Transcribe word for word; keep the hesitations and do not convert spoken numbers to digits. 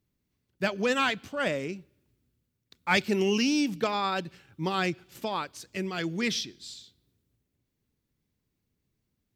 That when I pray, I can leave God my thoughts and my wishes.